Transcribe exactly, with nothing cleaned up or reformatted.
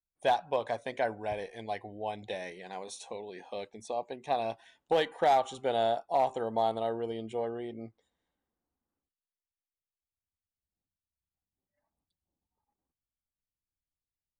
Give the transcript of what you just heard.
that book, I think I read it in like one day, and I was totally hooked. And so I've been kind of Blake Crouch has been an author of mine that I really enjoy reading.